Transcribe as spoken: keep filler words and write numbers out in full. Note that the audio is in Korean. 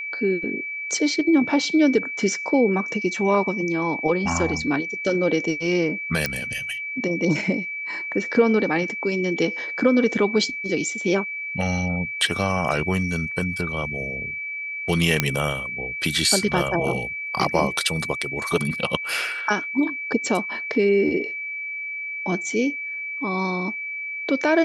그 칠십 년, 팔십 년대 디스코 음악 되게 좋아하거든요. 어린 시절에 아, 좀 많이 듣던 노래들. 네네네네. 네네. 그래서 그런 노래 많이 듣고 있는데 그런 노래 들어보신 적 있으세요? 어, 제가 알고 있는 밴드가 뭐, 보니엠이나 뭐, 아, 네, 비지스나 맞아요. 뭐, 아바 네네. 그 정도밖에 모르거든요. 아, 어, 그쵸. 그, 뭐지? 어, 또 다른